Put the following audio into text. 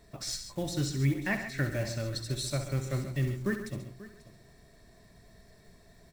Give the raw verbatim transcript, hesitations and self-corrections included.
causes reactor vessels to suffer from embrittlement.